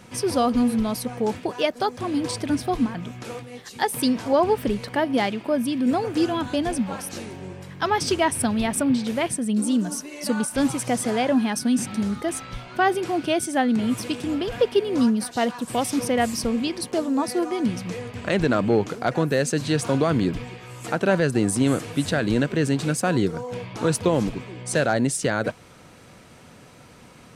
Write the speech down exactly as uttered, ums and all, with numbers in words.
os órgãos do nosso corpo e é totalmente transformado. Assim, o ovo frito, o caviar e o cozido não viram apenas bosta. A mastigação e a ação de diversas enzimas, substâncias que aceleram reações químicas, fazem com que esses alimentos fiquem bem pequenininhos para que possam ser absorvidos pelo nosso organismo. Ainda na boca, acontece a digestão do amido, através da enzima pitialina presente na saliva. No estômago, será iniciada